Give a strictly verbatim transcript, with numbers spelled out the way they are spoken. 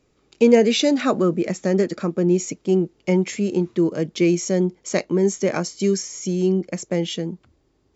In addition, help will be extended to companies seeking entry into adjacent segments that are still seeing expansion